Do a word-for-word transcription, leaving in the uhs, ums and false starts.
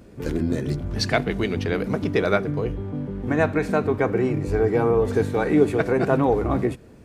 Da pennelli. Le scarpe qui non ce le avete. Ma chi te le ha date poi? Me le ha prestato Cabrini, se le avevo lo stesso. Io ho trentanove, no? Anche...